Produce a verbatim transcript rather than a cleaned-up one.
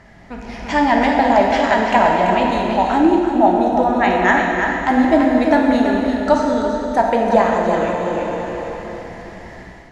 ถ้างั้นไม่เป็นไรถ้าอันเก่ายังไม่ดีพออันนี้หมอมีตัวใหม่นะอันนี้เป็นวิตามินก็คือจะเป็นยาเลย